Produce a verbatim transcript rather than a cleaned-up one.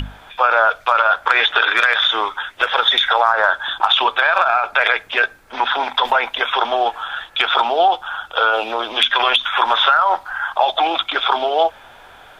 para, para, para este regresso da Francisca Laia à sua terra, à terra que, no fundo, também que a formou, que a formou uh, nos escalões de formação, ao clube que a formou,